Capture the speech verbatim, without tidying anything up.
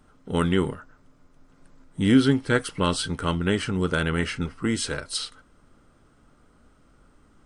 or newer. Using TextPlus in combination with animation presets.